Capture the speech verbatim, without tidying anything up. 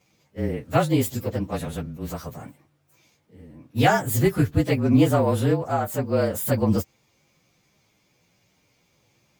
Ważny jest tylko ten poziom, żeby był zachowany. Ja zwykłych płytek bym nie założył, a cegłę z cegłą do